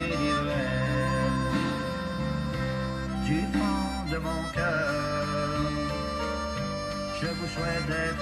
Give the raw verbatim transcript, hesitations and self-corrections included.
Du fond de mon cœur, je vous souhaite d'être